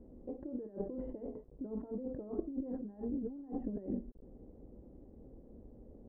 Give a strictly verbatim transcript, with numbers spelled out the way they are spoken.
Photo de la pochette dans un décor hivernal non naturel.